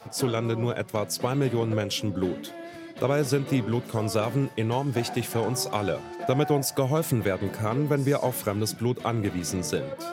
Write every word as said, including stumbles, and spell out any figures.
Hierzulande nur etwa zwei Millionen Menschen Blut. Dabei sind die Blutkonserven enorm wichtig für uns alle, damit uns geholfen werden kann, wenn wir auf fremdes Blut angewiesen sind.